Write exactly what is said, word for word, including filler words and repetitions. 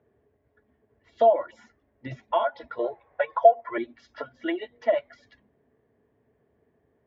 Source: This article incorporates translated text.